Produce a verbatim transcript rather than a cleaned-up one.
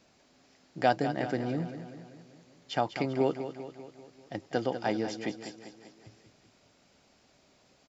Garden Avenue, Cheow Keng Road, and Telok Ayer Street.